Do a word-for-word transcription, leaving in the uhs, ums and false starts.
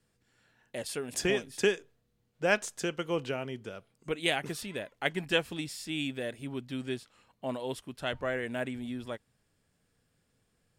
at certain t- points. T- that's typical Johnny Depp. But yeah, I can see that. I can definitely see that he would do this on an old school typewriter and not even use like